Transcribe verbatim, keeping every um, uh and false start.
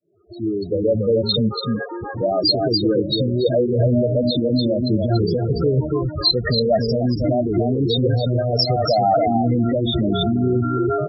ke da yammacin ci da suka ziyarci ainihin yammacin wani wato jihar Sokoto suka yi wasan sana da yawanci har suka ainihin gashi biyu